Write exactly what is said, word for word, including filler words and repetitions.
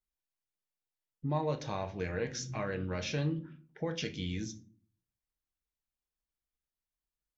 Molotov lyrics are in Russian, Portuguese,